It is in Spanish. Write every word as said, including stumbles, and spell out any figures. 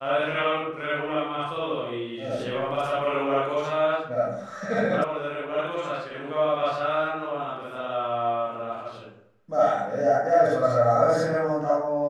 Ahora de regular más todo y claro. Se van a pasar por regular cosas. Claro. Claro, de regular cosas que nunca va a pasar, no van a empezar a relajarse. Vale, ya, ya les pasará. A ver si remontamos.